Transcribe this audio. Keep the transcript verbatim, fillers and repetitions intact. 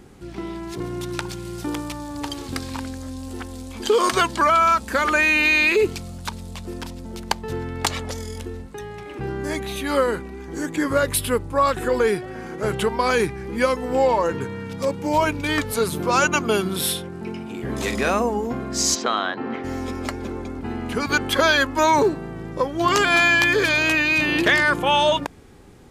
To the broccoli! Make sure you give extra broccoli uh, to my young ward. The boy needs his vitamins. Here you go, son. To the table! Away! Careful!